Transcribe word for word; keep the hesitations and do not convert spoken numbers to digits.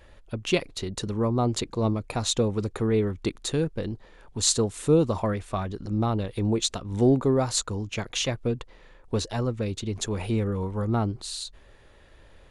objected to the romantic glamour cast over the career of Dick Turpin, was still further horrified at the manner in which that vulgar rascal, Jack Sheppard, was elevated into a hero of romance.